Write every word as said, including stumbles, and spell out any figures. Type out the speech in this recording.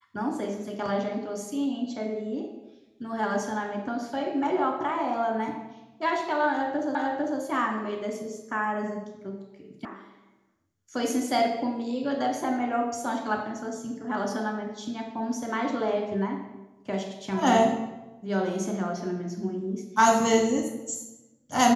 Não sei, só sei que ela já entrou ciente ali no relacionamento, então isso foi melhor pra ela, né? Eu acho que ela, ela, pensou, ela pensou assim, ah, no meio desses caras aqui que eu que foi sincero comigo, deve ser a melhor opção. Acho que ela pensou assim que o relacionamento tinha como ser mais leve, né? Que eu acho que tinha é. violência, relacionamentos ruins. Às vezes, é,